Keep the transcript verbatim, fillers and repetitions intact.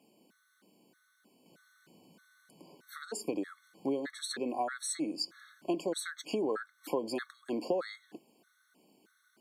For this video, we are interested in R F Cs. Enter a keyword, for example, employee.